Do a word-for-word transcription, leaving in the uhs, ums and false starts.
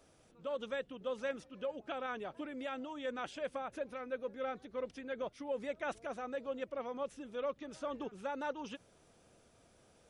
Do odwetu, do zemstu, do ukarania, który mianuje na szefa Centralnego Biura Antykorupcyjnego człowieka skazanego nieprawomocnym wyrokiem sądu za nadużycie.